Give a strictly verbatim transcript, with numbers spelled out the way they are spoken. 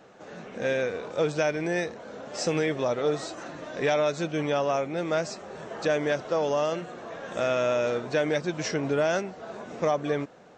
özlərini sınayıblar, öz yaradıcı dünyalarını məhz cəmiyyətdə olan, cəmiyyəti düşündürən problem